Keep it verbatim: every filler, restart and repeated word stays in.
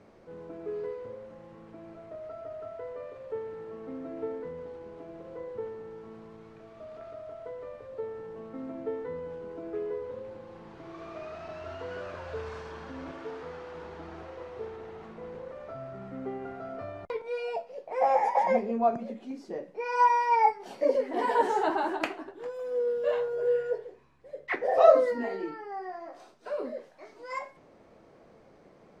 You want me to kiss it? Oh, smelly.